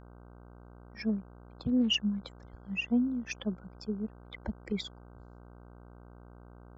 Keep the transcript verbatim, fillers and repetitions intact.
Джой, где нажимать в приложении, чтобы активировать подписку?